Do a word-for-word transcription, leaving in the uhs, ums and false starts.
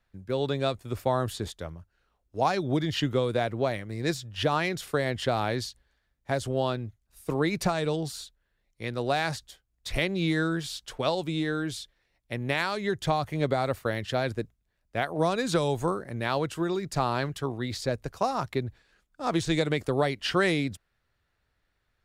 and building up to the farm system, why wouldn't you go that way? I mean, this Giants franchise has won three titles in the last ten years, twelve years, and now you're talking about a franchise that that run is over, and now it's really time to reset the clock. And obviously you got to make the right trades.